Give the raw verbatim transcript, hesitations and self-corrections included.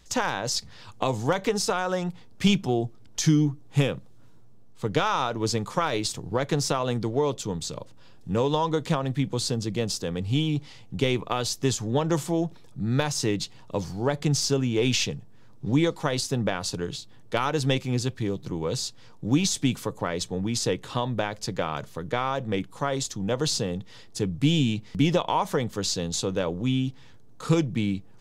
task of reconciling people to him. For God was in Christ reconciling the world to himself, no longer counting people's sins against them. And he gave us this wonderful message of reconciliation. We are Christ's ambassadors. God is making his appeal through us. We speak for Christ when we say, come back to God. For God made Christ, who never sinned, to be, be the offering for sin so that we could be